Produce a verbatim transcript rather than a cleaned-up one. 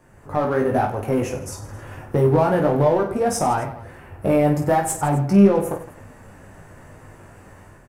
card-rated applications. They run at a lower P S I, and that's ideal for